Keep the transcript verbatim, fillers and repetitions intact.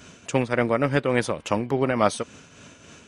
총사령관은 회동에서 정부군에 맞서